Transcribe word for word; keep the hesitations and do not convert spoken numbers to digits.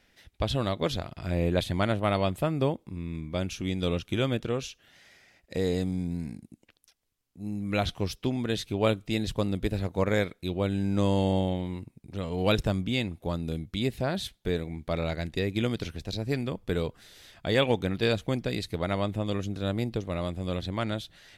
Pasa una cosa, eh, las semanas van avanzando, van subiendo los kilómetros, eh, las costumbres que igual tienes cuando empiezas a correr igual no, igual están bien cuando empiezas, pero para la cantidad de kilómetros que estás haciendo, pero hay algo que no te das cuenta y es que van avanzando los entrenamientos, van avanzando las semanas,